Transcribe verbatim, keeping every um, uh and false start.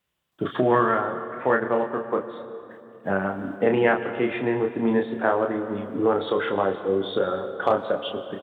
before uh, before a developer puts um, any application in with the municipality, we, we want to socialize those uh, concepts with the